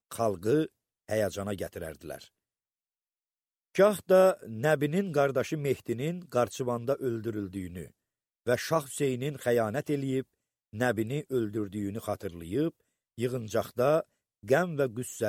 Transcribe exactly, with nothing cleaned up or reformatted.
xalqı həyəcana gətirərdilər. Gah da Nəbinin qardaşı Mehdinin Qarçıvanda öldürüldüyünü və Şah Hüseynin xəyanət eləyib, Nəbini öldürdüyünü xatırlayıb, yığıncaqda qəm və qüssə